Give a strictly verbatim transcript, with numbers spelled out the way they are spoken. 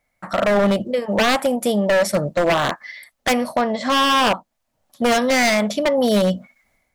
รู้นิดนึงว่าจริงๆโดยส่วนตัวเป็นคนชอบเนื้องานที่มันมี